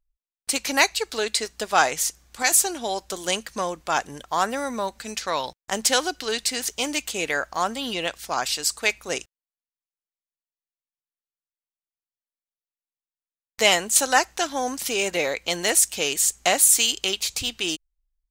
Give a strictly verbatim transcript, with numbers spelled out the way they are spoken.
To connect your Bluetooth device, press and hold the Link Mode button on the remote control until the Bluetooth indicator on the unit flashes quickly. Then select the home theater, in this case S C H T B,